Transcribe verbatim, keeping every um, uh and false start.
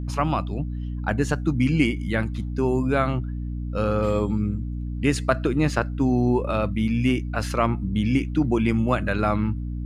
asrama tu ada satu bilik yang kita orang um, dia sepatutnya satu uh, bilik asram bilik tu boleh muat dalam